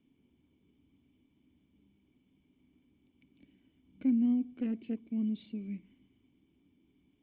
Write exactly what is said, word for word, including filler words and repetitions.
канал катя конусовой